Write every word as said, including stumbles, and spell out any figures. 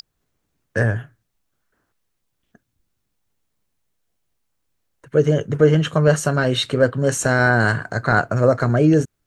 É. Depois, tem- depois a gente conversa mais, que vai começar a, ca- a rolar com a Maísa.